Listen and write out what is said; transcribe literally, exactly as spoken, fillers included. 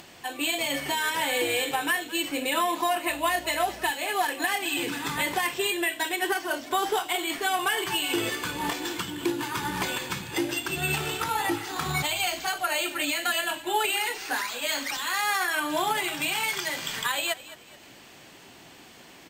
También está eh, Elba Malki, Simeón, Jorge, Walter, Oscar, Edward, Gladys. Está Gilmer, también está su esposo Eliseo Malki. Ella está por ahí brillando ya los cuyes. Ahí está, muy bien. Ahí